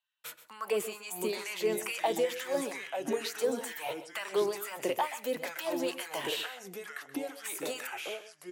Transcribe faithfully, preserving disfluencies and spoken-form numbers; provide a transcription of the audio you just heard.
В магазине стильной женской одежды Лайк мы ждем тебя. Торговый центр «Айсберг», первый этаж. Скидки